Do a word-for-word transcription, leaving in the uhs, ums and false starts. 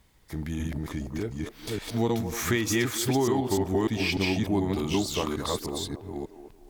Вот в фесте в слое около двухтысячного года был Христос.